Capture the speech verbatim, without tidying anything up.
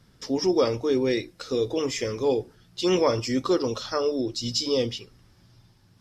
图书馆柜位可供选购经管局各种刊物及纪念品。